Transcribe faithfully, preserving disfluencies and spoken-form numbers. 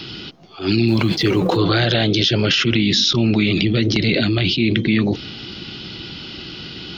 Bamwe mu rubyiruko barangije amashuri yisumbuye ntibagire amahirwe yo